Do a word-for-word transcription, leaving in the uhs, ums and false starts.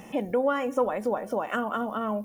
เห็นด้วยสวยสวยสวยเอาเอาเอา